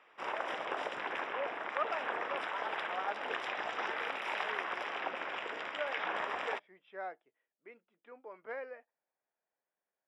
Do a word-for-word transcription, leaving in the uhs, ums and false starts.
future yake, binti tumbo mbele.